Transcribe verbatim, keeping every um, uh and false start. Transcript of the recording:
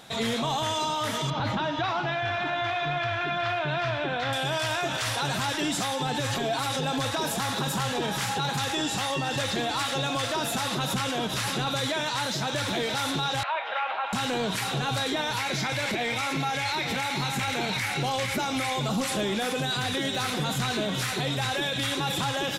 ایمان حسن جانه در حدیث آمده که عقل مجسم حسنه در حدیث آمده که عقل مجسم حسنه نوه ارشد پیغمبر اکرم حسنه نوه ارشد پیغمبر اکرم حسنه بازم نام حسین ابن علی دم حسنه حیدر بی مسئله